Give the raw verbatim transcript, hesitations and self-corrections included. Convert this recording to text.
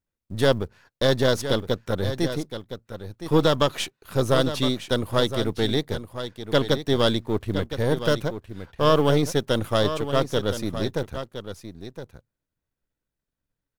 جب اعجاز کلکتہ رہتے تھے، خدا بخش خزانچی تنخواہ کے روپے لے کر کلکتے والی کوٹھی میں ٹھہرتا تھا اور وہیں سے تنخواہ چکا کر رسید لیتا تھا۔